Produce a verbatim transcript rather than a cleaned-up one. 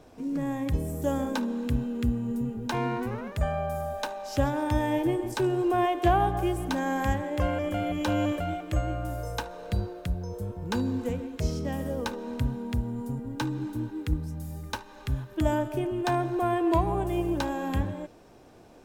Night sun shining through my darkest nights, noonday shadows blocking out my morning light.